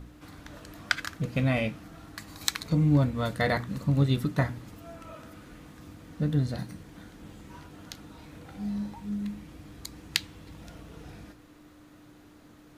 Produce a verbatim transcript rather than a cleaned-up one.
Thì cái này thông nguồn và cài đặt cũng không có gì phức tạp, rất đơn giản.